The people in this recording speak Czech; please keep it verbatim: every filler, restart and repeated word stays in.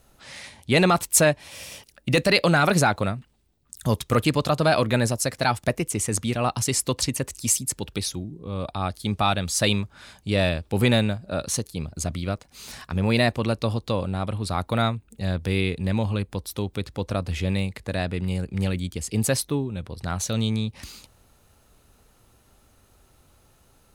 Jen matce. Jde tedy o návrh zákona od protipotratové organizace, která v petici se sbírala asi sto třicet tisíc podpisů a tím pádem Sejm je povinen se tím zabývat. A mimo jiné podle tohoto návrhu zákona by nemohly podstoupit potrat ženy, které by měly dítě z incestu nebo z násilnění.